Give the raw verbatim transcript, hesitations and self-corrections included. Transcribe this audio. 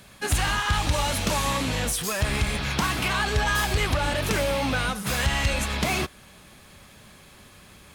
I was born this way. I got lightning running through my veins.